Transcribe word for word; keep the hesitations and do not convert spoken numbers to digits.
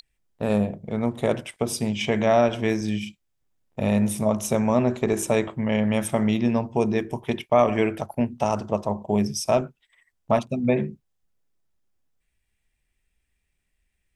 É, eu não quero, tipo assim, chegar às vezes é, no final de semana, querer sair com minha, minha família e não poder porque, tipo, ah, o dinheiro tá contado para tal coisa, sabe? Mas também,